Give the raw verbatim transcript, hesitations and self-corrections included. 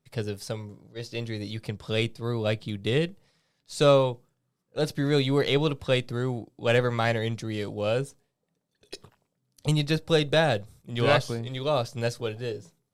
because of some wrist injury that you can play through like you did. So let's be real, you were able to play through whatever minor injury it was, and you just played bad, and you exactly. lost, and you lost, and that's what it is.